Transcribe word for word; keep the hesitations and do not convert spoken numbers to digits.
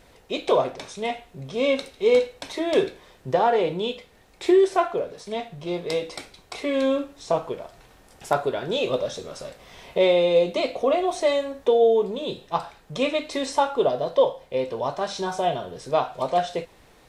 it が入ってますね。give it to 誰に to 桜ですね。give it to 桜。桜に渡してください。えー、で、これの先頭に、あ、give it to 桜だと、えっと、渡しなさいなのですが、渡して